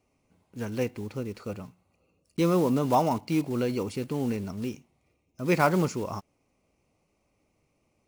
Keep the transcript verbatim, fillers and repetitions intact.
人类独特的特征，因为我们往往低估了有些动物的能力。为啥这么说啊？